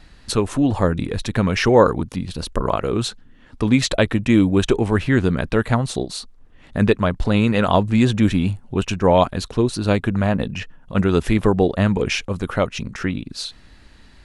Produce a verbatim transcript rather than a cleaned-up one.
So foolhardy as to come ashore with these desperadoes, the least I could do was to overhear them at their councils, and that my plain and obvious duty was to draw as close as I could manage under the favorable ambush of the crouching trees.